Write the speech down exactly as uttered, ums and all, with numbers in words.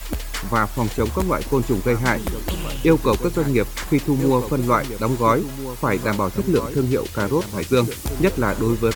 và phòng chống các loại côn trùng gây hại. Yêu cầu các doanh nghiệp khi thu mua phân loại, đóng gói phải đảm bảo chất lượng thương hiệu cà rốt Hải Dương, nhất là đối với